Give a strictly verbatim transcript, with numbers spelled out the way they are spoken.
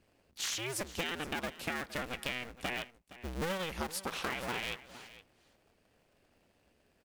she's again another character in the game that really helps to highlight